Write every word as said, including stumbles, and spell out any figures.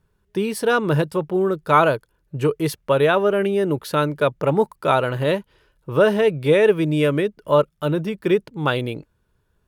तीसरा महत्वपूर्ण कारक जो इस पर्यावरणीय नुकसान का प्रमुख कारण है, वह है गैर विनियमित और अनधिकृत माइनिंग।